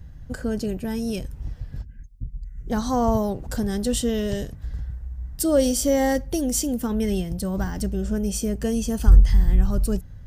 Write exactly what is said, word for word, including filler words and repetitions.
科这个专业，然后可能就是做一些定性方面的研究吧，就比如说那些跟一些访谈，然后做